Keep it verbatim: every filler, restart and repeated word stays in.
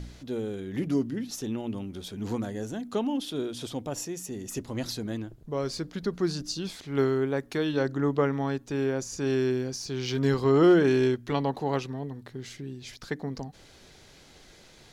de Ludobulle, c'est le nom donc de ce nouveau magasin. Comment se, se sont passées ces, ces premières semaines ? Bah, c'est plutôt positif. Le, l'accueil a globalement été assez, assez généreux et plein d'encouragement, donc je suis, je suis très content.